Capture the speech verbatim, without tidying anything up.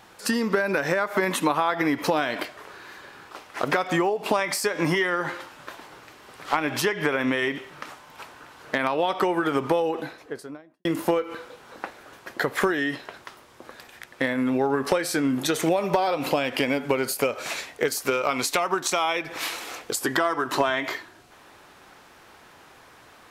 Steam bend a half inch mahogany plank. I've got the old plank sitting here on a jig that I made, and I'll walk over to the boat. It's a nineteen foot Capri, and we're replacing just one bottom plank in it, but it's the it's the on the starboard side, it's the garboard plank.